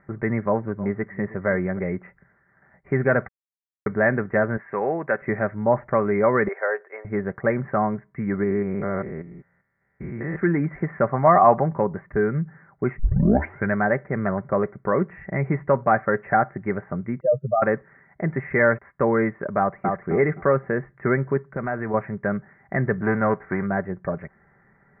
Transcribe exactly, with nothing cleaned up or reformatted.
who's been involved with music since a very young age. He's got a blend of jazz and soul that you have most probably already heard in his acclaimed songs Do You Really... He released his sophomore album called The Spoon, which is a cinematic and melancholic approach, and he stopped by for a chat to give us some details about it and to share stories about his creative process, touring with Kamasi Washington, and the Blue Note Reimagined project.